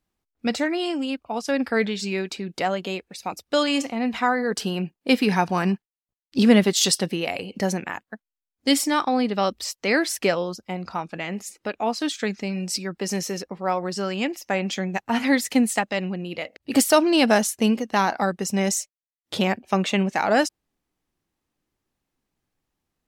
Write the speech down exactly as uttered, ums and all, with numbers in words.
Maternity leave also encourages you to delegate responsibilities and empower your team, if you have one, even if it's just a V A, it doesn't matter. This not only develops their skills and confidence, but also strengthens your business's overall resilience by ensuring that others can step in when needed. Because so many of us think that our business can't function without us.